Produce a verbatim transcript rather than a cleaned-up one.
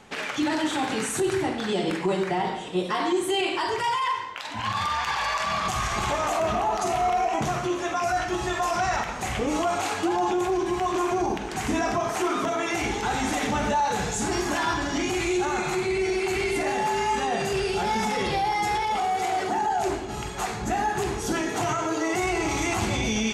qui va nous chanter Sweet Family avec Gwendal et Alizé. À tout à l'heure. Tous ces barres, tous ces barres. On voit tout le monde debout, tout le monde debout. C'est la porte Sweet Family. Alizé, Gwendal. Sweet Family.